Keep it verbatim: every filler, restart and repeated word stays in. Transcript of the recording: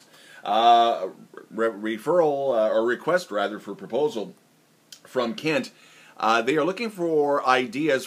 Uh, re referral, uh, or request rather, for proposal from Kent. Uh, they are looking for ideas